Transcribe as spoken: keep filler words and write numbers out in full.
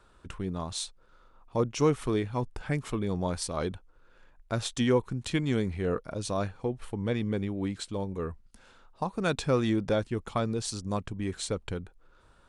between us, how joyfully, how thankfully on my side, as to your continuing here, as I hope for many, many weeks longer. How can I tell you that your kindness is not to be accepted?